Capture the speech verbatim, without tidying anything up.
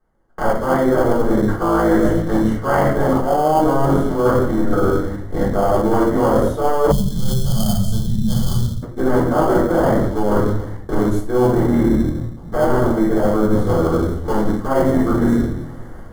I pray that it would encourage and strengthen all those who are here. And uh, Lord, you are so good to us that you never did another thing, Lord. It would still be better than we could ever deserve. Lord, we praise you for this.